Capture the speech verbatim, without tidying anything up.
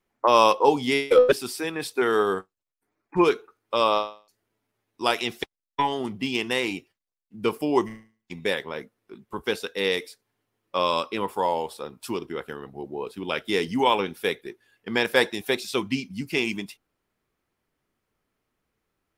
uh, oh yeah, Mister Sinister put uh, like in their own D N A, the four back, like Professor X, uh, Emma Frost, and two other people I can't remember who it was. Who were like, yeah, you all are infected. And matter of fact, the infection is so deep you can't even. T-